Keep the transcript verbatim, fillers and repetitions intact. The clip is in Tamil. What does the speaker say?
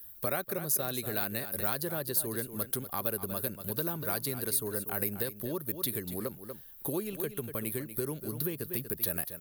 பராக்கிரமசாலிகளான ராஜராஜ சோழன் மற்றும் அவரது மகன் முதலாம் ராஜேந்திர சோழன் அடைந்த போர் வெற்றிகள் மூலம் கோயில் கட்டும் பணிகள் பெரும் உத்வேகத்தை பெற்றன.